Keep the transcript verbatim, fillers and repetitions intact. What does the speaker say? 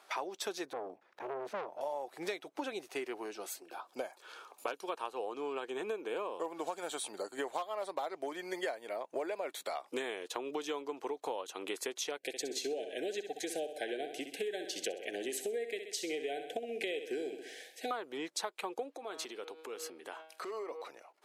바우처제도 다루면서 어, 굉장히 독보적인 디테일을 보여주었습니다. 네. 말투가 다소 어눌하긴 했는데요. 여러분도 확인하셨습니다. 그게 화가 나서 말을 못 잇는 게 아니라 원래 말투다. 네. 정부지원금 브로커, 전기세 취약계층 지원, 에너지 복지사업 관련한 디테일한 지적, 에너지 소외계층에 대한 통계 등 생활 밀착형 꼼꼼한 질의가 돋보였습니다. 그렇군요.